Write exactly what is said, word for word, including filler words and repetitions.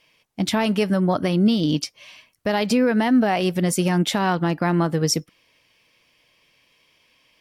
and try and give them what they need. But I do remember, even as a young child, my grandmother was a